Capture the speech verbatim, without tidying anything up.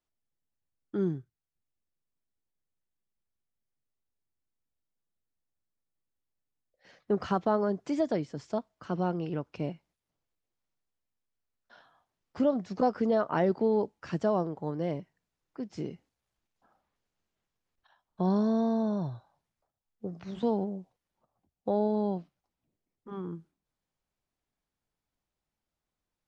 음. 그럼 가방은 찢어져 있었어? 가방이 이렇게. 그럼 누가 그냥 알고 가져간 거네. 그지? 아, 어, 무서워. 어, 음.